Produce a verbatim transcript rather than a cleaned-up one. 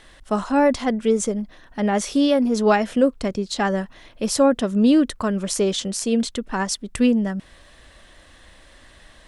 For Herd had risen, and as he and his wife looked at each other, a sort of mute conversation seemed to pass between them.